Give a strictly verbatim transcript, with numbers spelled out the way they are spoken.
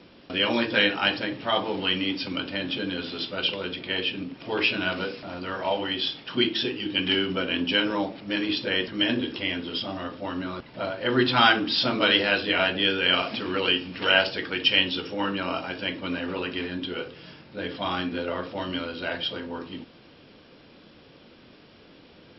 The only thing I think probably needs some attention is the special education portion of it. Uh, there are always tweaks that you can do, but in general, many states commended Kansas on our formula. Uh, every time somebody has the idea they ought to really drastically change the formula, I think when they really get into it, they find that our formula is actually working.